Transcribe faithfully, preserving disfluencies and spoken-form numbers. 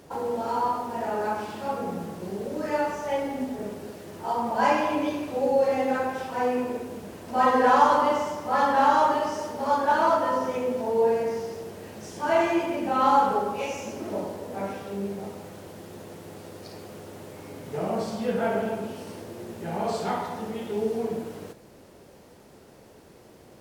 Allah para lasciare dura sempre, a mai di cuore l'acciaio, malades, malades, malades in poes, sai di gado esco verschiva. Ja, sier Herren, jeg har sagt det mitt ord,